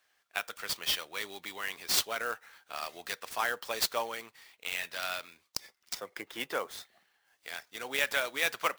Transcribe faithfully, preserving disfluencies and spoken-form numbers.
at the Christmas show. Wade will be wearing his sweater. Uh, we'll get the fireplace going, and um, some Quiquitos. Yeah, you know, we had to we had to put a